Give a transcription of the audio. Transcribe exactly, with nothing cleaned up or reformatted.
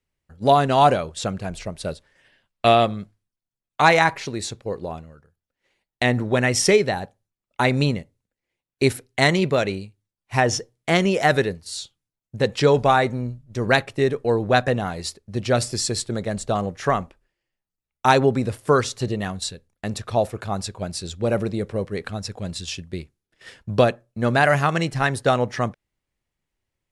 Law and auto, sometimes Trump says. Um, I actually support law and order. And when I say that, I mean it. If anybody has any evidence that Joe Biden directed or weaponized the justice system against Donald Trump, I will be the first to denounce it and to call for consequences, whatever the appropriate consequences should be. But no matter how many times Donald Trump